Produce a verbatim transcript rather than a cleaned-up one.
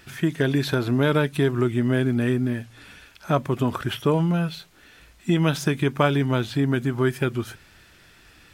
Φύ καλή σας μέρα και ευλογημένη να είναι από τον Χριστό μας. Είμαστε και πάλι μαζί με τη βοήθεια του Θεού.